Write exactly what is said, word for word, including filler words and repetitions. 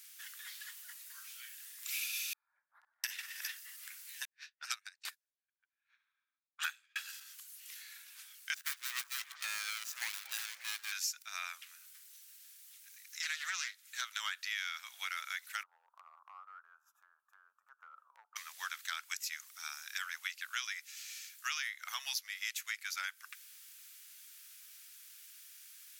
Um, you know, you really have no idea what an incredible uh, honor it is to, to, to get to open the Word of God with you uh, every week. It really, really humbles me each week as I prepare.